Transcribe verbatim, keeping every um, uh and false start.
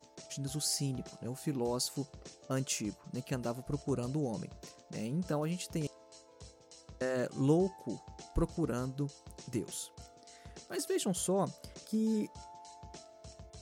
o cínico, né, o filósofo antigo, né, que andava procurando o homem. Né? Então a gente tem é, louco procurando Deus. Mas vejam só que